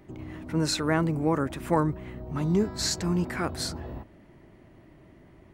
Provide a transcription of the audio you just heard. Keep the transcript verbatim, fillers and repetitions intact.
from the surrounding water to form minute stony cups.